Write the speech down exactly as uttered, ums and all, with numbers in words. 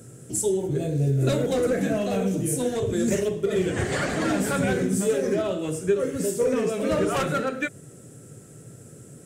نصور بها لا لا لا والله نصور بها بالرب بنينا خلينا مزيان يا الله سيدي